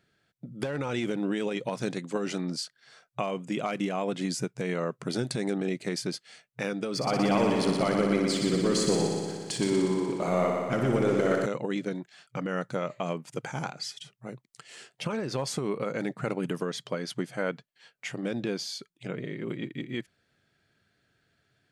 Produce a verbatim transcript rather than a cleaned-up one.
they're not even really authentic versions of the ideologies that they are presenting in many cases. And those ideologies are by no means universal to uh, everyone in America or even America of the past, right? China is also uh, an incredibly diverse place. We've had tremendous, you know, if